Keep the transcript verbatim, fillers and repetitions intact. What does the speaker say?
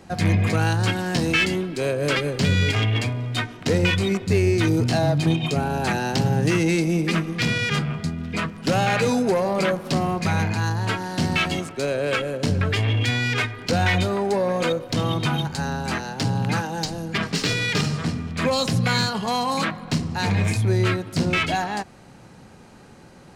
I've been crying, girl. Every day I've been crying. Dry the water from my eyes, girl. Dry the water from my eyes. Cross my heart, I swear to die.